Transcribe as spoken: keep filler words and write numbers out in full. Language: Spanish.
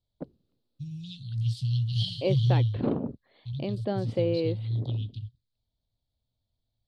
Exacto. Entonces,